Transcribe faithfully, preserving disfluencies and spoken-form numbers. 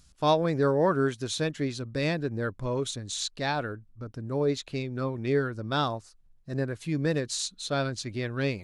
Following their orders, the sentries abandoned their posts and scattered, but the noise came no nearer the mouth, and in a few minutes silence again reigned.